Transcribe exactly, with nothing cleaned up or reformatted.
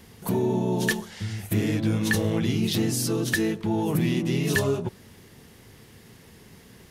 Et de mon lit j'ai sauté pour lui dire